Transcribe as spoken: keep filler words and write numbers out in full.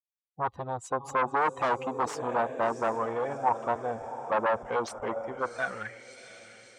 متناسب‌سازی ترکیب صورت در زوایای مختلف و در پرسپکتیو طراحی